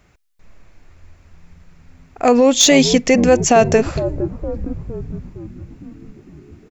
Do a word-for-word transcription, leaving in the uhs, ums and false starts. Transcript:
лучшие хиты двадцатых